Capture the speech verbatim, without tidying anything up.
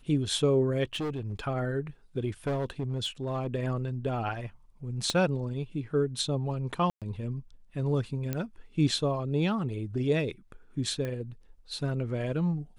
He was so wretched and tired that he felt he must lie down and die, when suddenly he heard someone calling him, and looking up, he saw Neane the ape, who said, "Son of Adam,